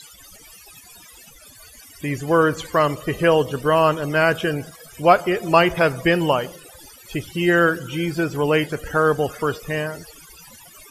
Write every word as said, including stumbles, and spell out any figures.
These words from Kahil Gibran, imagine what it might have been like to hear Jesus relate a parable firsthand.